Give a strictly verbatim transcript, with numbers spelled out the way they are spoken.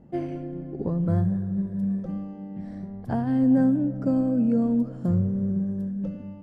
我们爱能够永恒。